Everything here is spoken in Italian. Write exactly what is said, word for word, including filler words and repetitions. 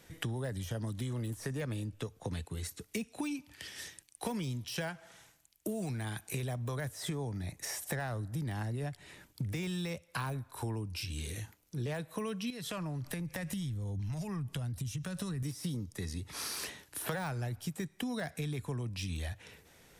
diciamo di un insediamento come questo. E qui comincia una elaborazione straordinaria delle arcologie. Le arcologie sono un tentativo molto anticipatore di sintesi fra l'architettura e l'ecologia,